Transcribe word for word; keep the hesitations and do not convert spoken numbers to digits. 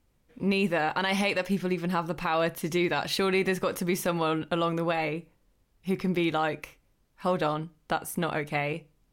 Neither. And I hate that people even have the power to do that. Surely there's got to be someone along the way who can be like, hold on, that's not okay.